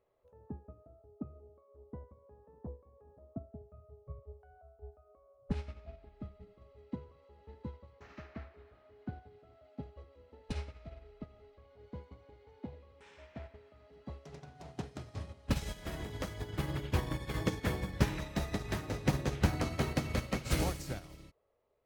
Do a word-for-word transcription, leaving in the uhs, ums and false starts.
Smart Sound.